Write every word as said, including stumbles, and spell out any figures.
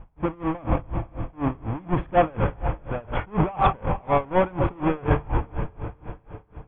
to rediscover the true gospel of our Lord and Savior